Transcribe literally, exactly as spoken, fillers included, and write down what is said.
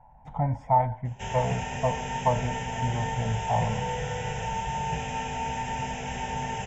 to coincide with those of other European parliaments.